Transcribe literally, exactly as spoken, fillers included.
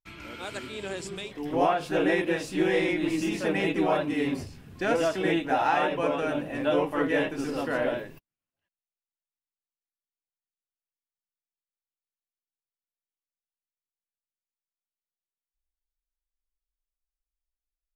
To watch the latest U A A P Season eighty-one games, just click the I button and don't forget to subscribe.